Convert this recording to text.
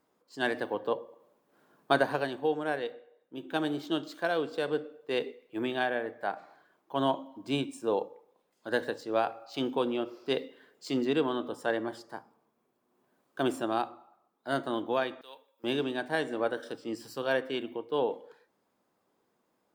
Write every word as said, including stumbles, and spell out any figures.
死なれたこと、また墓に葬られ、三日目に死の力を打ち破ってよみがえられた、この事実を私たちは信仰によって信じるものとされました。神様、あなたのご愛と恵みが絶えず私たちに注がれていることを